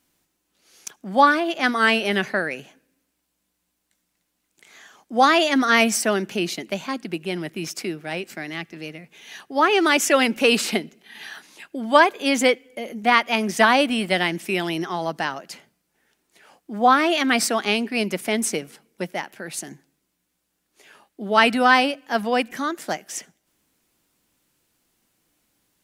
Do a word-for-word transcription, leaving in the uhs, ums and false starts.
Why am I in a hurry? Why am I so impatient? They had to begin with these two, right, for an activator. Why am I so impatient? What is it, that anxiety that I'm feeling, all about? Why am I so angry and defensive with that person? Why do I avoid conflicts?